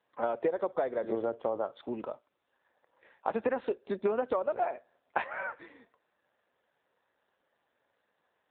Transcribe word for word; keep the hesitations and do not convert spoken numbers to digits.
तेरा कब का है ग्रेजुएशन? दो हज़ार चौदह स्कूल का। अच्छा तेरा दो हज़ार चौदह का है